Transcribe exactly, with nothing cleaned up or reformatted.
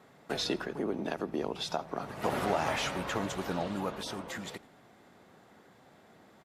My secret, we would never be able to stop running. The Flash returns with an all-new episode Tuesday.